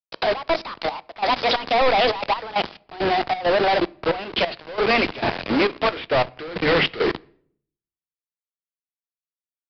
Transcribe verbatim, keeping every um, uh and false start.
Oh, that does not that, because that's just like the old days I got when, they, when uh, they wouldn't let them go in Chesterfield of any kind. And you put a stop to it, you're straight.